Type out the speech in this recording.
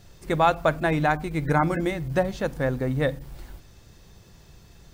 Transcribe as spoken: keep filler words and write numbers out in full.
इसके बाद पटना इलाके के ग्रामीण में दहशत फैल गई है।